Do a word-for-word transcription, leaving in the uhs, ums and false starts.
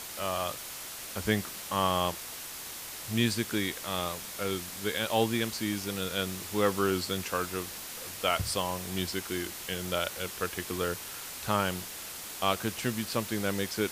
uh, I think uh, musically, uh, uh, the, all the M Cs and and whoever is in charge of that song musically in that particular time uh, contribute something that makes it